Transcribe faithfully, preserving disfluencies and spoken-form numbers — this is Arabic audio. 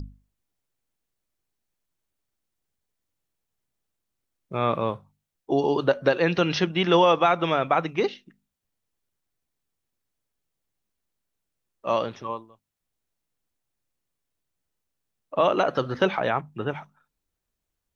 اه اه. وده ده الانترنشيب دي اللي هو بعد ما بعد الجيش. اه ان شاء الله. اه لا طب ده تلحق يا عم، ده تلحق.